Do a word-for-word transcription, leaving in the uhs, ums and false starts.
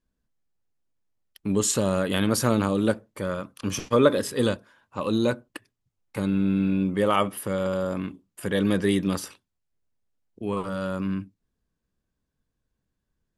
بص، آه، يعني مثلا هقول لك، آه، مش هقول لك اسئله، هقول لك كان بيلعب في في ريال مدريد مثلا. و